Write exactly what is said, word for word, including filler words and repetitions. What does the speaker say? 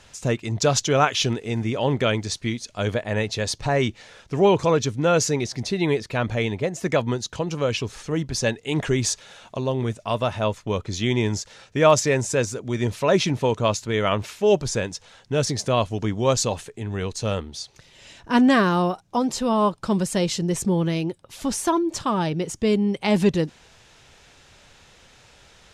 to take industrial action in the ongoing dispute over N H S pay. The Royal College of Nursing is continuing its campaign against the government's controversial three percent increase, along with other health workers' unions. The R C N says that with inflation forecast to be around four percent, nursing staff will be worse off in real terms. And now, on to our conversation this morning. For some time, it's been evident